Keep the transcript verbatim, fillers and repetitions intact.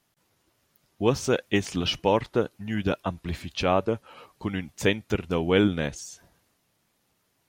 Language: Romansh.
Uossa es la sporta gnüda amplifichada cun ün center da wellness.